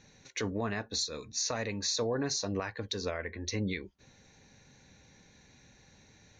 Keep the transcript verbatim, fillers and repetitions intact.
after one episode, citing soreness and lack of desire to continue.